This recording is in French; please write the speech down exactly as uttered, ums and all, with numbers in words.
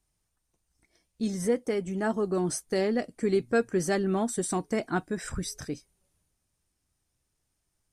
Ils étaient d'une arrogance telle que les peuples allemands se sentaient un peu frustrés.